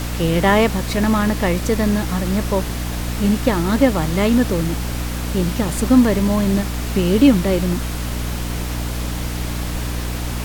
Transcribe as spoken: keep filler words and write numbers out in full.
കേടായ ഭക്ഷണമാണ് കഴിച്ചതെന്ന് അറിഞ്ഞപ്പോൾ എനിക്ക് ആകെ വല്ലായ്മ തോന്നി. എനിക്ക് അസുഖം വരുമോ എന്ന് പേടിയുണ്ടായിരുന്നു.